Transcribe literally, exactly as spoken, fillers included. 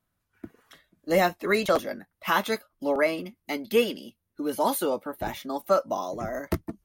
They have three children: Patrick, Lorraine, and Danny, who is also a professional footballer.